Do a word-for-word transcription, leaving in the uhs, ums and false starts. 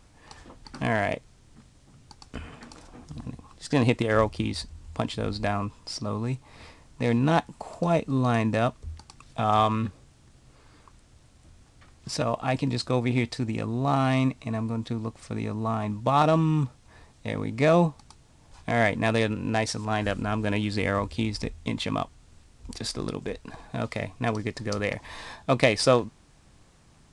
All right. Just going to hit the arrow keys, punch those down slowly. They're not quite lined up. Um, so I can just go over here to the align, and I'm going to look for the align bottom. There we go. All right, now they're nice and lined up. Now I'm going to use the arrow keys to inch them up just a little bit. Okay, now we're good to go there. Okay, so